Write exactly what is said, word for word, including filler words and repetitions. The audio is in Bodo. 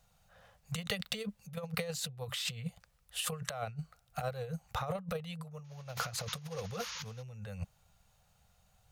डिटेक्टिव ब्य'मकेश बक्सी, सुल्तान आरो भारत बायदि गुबुन मुंदांखा सावथुनफोरावबो नुनो मोनदों।